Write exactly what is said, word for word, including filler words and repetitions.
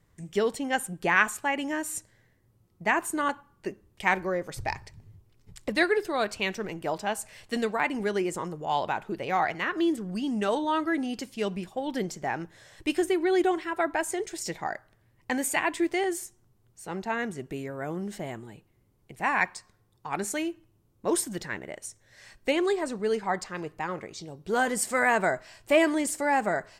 guilting us, gaslighting us, that's not the category of respect. If they're going to throw a tantrum and guilt us, then the writing really is on the wall about who they are. And that means we no longer need to feel beholden to them because they really don't have our best interest at heart. And the sad truth is, sometimes it be your own family. In fact, honestly, most of the time it is. Family has a really hard time with boundaries. You know, blood is forever. Family's forever.